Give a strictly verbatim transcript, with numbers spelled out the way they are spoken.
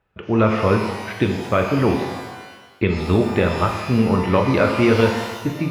Olaf Scholz stimmt zweifellos. Im Sog der Masken- und Lobbyaffäre ist die